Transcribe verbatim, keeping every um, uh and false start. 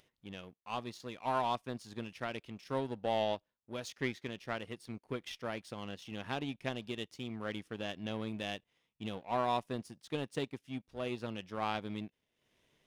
you know, obviously our offense is going to try to control the ball. West Creek's going to try to hit some quick strikes on us. You know, how do you kind of get a team ready for that, knowing that, you know, our offense, it's going to take a few plays on a drive? I mean,